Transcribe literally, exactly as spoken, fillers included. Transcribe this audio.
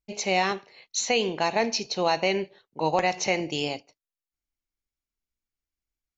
Zaintzea zein garrantzitsua den gogoratzen diet.